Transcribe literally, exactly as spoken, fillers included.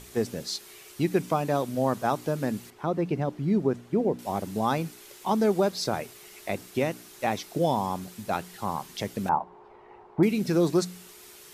business. You can find out more about them and how they can help you with your bottom line on their website at get dash guam dot com. Check them out. Greeting to those listeners